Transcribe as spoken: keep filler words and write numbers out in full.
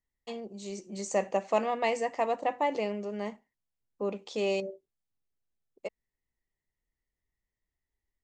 De de certa forma, mas acaba atrapalhando, né, porque